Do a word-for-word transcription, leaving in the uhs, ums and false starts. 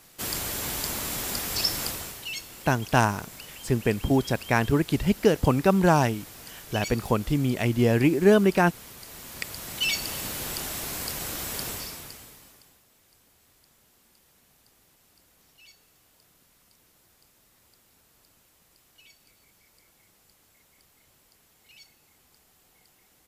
ต่างๆซึ่งเป็นผู้จัดการธุรกิจให้เกิดผลกำไรและเป็นคนที่มีไอเดียริเริ่มในการ